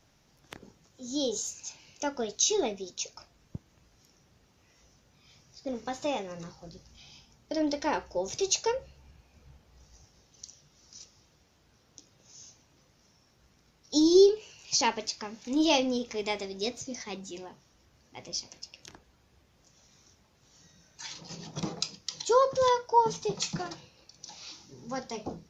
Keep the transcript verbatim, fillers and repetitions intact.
есть такой человечек, с которым постоянно она ходит. Потом такая кофточка. И шапочка. Я в ней когда-то в детстве ходила. В этой шапочке. Теплая кофточка. Вот так,